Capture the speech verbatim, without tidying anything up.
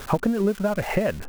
How can it live without a head?